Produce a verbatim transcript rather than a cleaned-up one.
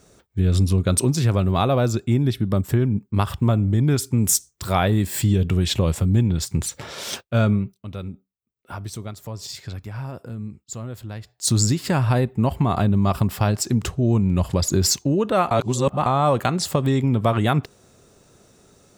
Wir sind so ganz unsicher, weil normalerweise ähnlich wie beim Film macht man mindestens drei, vier Durchläufe, mindestens. Ähm, und dann habe ich so ganz vorsichtig gesagt, ja, ähm, sollen wir vielleicht zur Sicherheit nochmal eine machen, falls im Ton noch was ist. Oder ganz verwegene Variante.